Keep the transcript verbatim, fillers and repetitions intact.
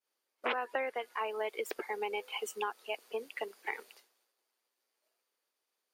Whether that eyelid is permanent has not yet been confirmed.